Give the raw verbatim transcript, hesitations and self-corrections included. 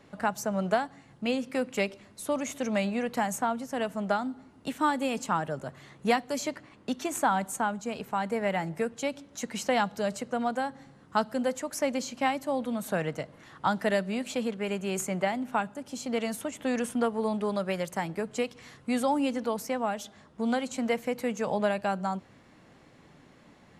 kapsamında Melih Gökçek soruşturmayı yürüten savcı tarafından ifadeye çağrıldı. Yaklaşık iki saat savcıya ifade veren Gökçek çıkışta yaptığı açıklamada hakkında çok sayıda şikayet olduğunu söyledi. Ankara Büyükşehir Belediyesi'nden farklı kişilerin suç duyurusunda bulunduğunu belirten Gökçek, yüz on yedi dosya var. Bunlar içinde FETÖ'cü olarak adlandırılan